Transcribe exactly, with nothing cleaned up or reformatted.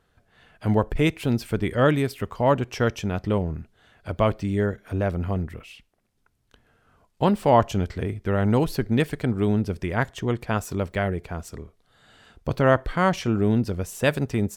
and were patrons for the earliest recorded church in Athlone about the year eleven hundred. Unfortunately, there are no significant ruins of the actual castle of Garrycastle, but there are partial ruins of a seventeenth